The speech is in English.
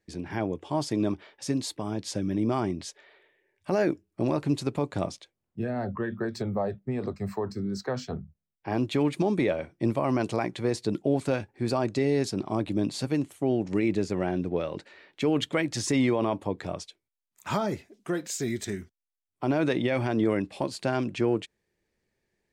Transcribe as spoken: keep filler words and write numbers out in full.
and how we're passing them has inspired so many minds. Hello, and welcome to the podcast. Yeah, great, great to invite me. Looking forward to the discussion. And George Monbiot, environmental activist and author whose ideas and arguments have enthralled readers around the world. George, great to see you on our podcast. Hi, great to see you too. I know that, Johan, you're in Potsdam. George,